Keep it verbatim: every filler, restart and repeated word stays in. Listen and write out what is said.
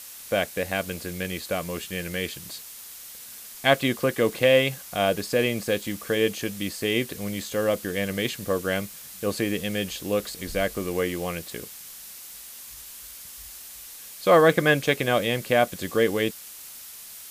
effect that happens in many stop-motion animations. After you click OK, uh, the settings that you've created should be saved, and when you start up your animation program, you'll see the image looks exactly the way you want it to. So I recommend checking out AMCAP. It's a great way